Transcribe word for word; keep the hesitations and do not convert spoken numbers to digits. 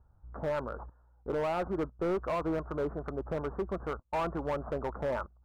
cameras. It allows you to bake all the information from the camera sequencer onto one single cam.